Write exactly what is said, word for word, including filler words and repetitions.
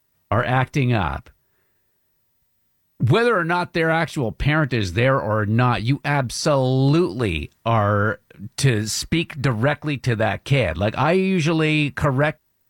are acting up, whether or not their actual parent is there or not, you absolutely are to speak directly to that kid. Like, I usually correct